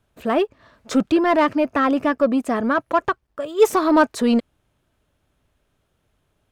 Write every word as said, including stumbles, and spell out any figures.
लाई छुट्टीमा राख्ने तालिकाको विचारमा पटक्कै सहमत छुइनँ।